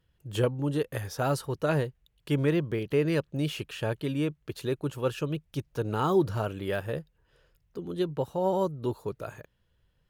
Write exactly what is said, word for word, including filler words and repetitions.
जब मुझे एहसास होता है कि मेरे बेटे ने अपनी शिक्षा के लिए पिछले कुछ वर्षों में कितना उधार लिया है तो मुझे बहुत दुख होता है।